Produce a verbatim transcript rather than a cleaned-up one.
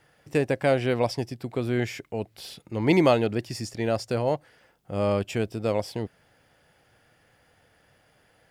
To je taká, že vlastne ty tu ukazuješ od, no minimálne od dvetisíc trinásť, čo je teda vlastne